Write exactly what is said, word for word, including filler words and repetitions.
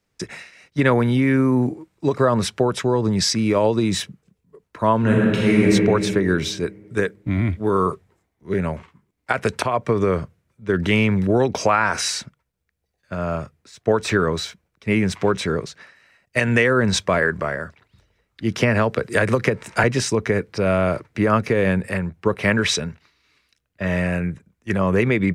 you know, when you look around the sports world and you see all these prominent Canadian sports figures that, that mm. were, you know, at the top of the their game, world-class uh, sports heroes, Canadian sports heroes, and they're inspired by her. You can't help it. I look at, I just look at uh, Bianca and, and Brooke Henderson, and you know they may be